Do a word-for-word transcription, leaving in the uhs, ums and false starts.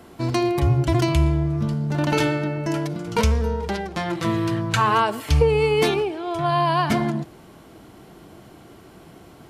A vila